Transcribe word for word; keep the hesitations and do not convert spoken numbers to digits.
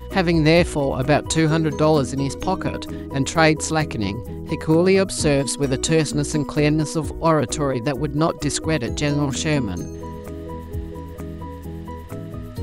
Having therefore about two hundred dollars in his pocket and trade slackening, he coolly observes with a terseness and clearness of oratory that would not discredit General Sherman,